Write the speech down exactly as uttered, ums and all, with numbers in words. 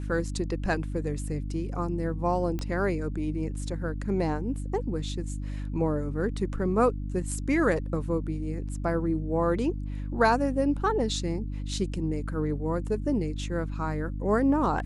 prefers to depend for their safety on their voluntary obedience to her commands and wishes, moreover, to promote the spirit of obedience by rewarding rather than punishing. She can make her rewards of the nature of higher or not.